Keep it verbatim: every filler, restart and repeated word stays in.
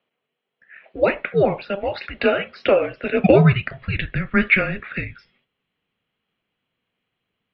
White dwarfs are mostly dying stars that have already completed their red giant phase.